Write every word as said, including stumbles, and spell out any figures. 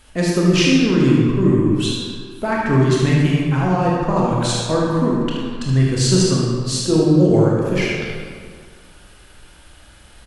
As the machinery improves, factories making allied products are grouped to make a system still more efficient.